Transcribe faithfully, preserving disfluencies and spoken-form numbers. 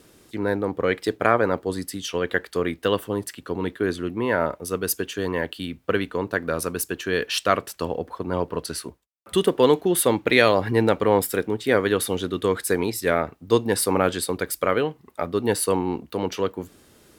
na jednom projekte práve na pozícii človeka, ktorý telefonicky komunikuje s ľuďmi a zabezpečuje nejaký prvý kontakt a zabezpečuje štart toho obchodného procesu. Túto ponuku som prijal hneď na prvom stretnutí a vedel som, že do toho chcem ísť a dodnes som rád, že som tak spravil a dodnes som tomu človeku